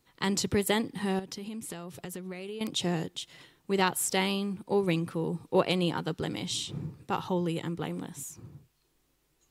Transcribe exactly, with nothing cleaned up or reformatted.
and to present her to himself as a radiant church without stain or wrinkle or any other blemish, but holy and blameless.